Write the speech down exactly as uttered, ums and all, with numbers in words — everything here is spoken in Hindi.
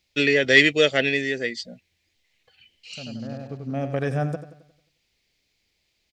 लिया, दही भी पूरा खाने नहीं दिया सही से। मैं खुद मैं परेशान था।